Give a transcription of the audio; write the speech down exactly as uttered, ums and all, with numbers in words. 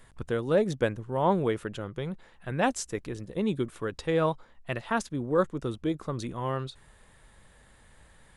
but their legs bend the wrong way for jumping, and that stick isn't any good for a tail, and it has to be worked with those big clumsy arms.